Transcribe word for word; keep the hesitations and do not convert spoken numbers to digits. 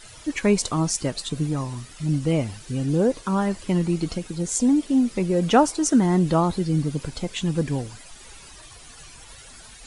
retraced our steps to the yard, and there the alert eye of Kennedy detected a slinking figure just as a man darted into the protection of a doorway.